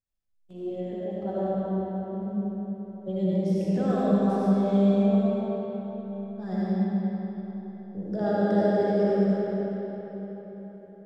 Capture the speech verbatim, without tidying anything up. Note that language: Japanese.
ていうお方もいるんですけど、まあ、それの、はい、が歌ってる曲